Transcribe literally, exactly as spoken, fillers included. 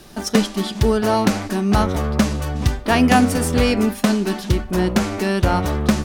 Hast richtig Urlaub gemacht, dein ganzes Leben für'n Betrieb mitgedacht.